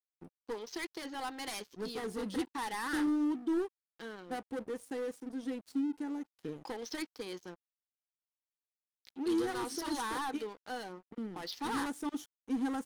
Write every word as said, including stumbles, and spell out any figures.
Com certeza ela merece. Vou e fazer eu vou de preparar tudo ah. pra poder sair assim do jeitinho que ela quer. Com certeza. E, e do nosso lado... E... Ah, hum, pode falar. Em relação, aos, em relação